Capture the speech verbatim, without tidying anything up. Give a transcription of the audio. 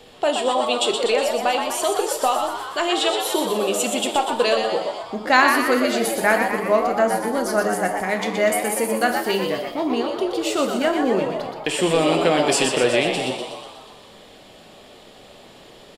João vinte e três, do bairro São Cristóvão, na região sul do município de Pato Branco. O caso foi registrado por volta das duas horas da tarde desta segunda-feira, momento em que chovia muito. A chuva nunca é um empecilho pra gente.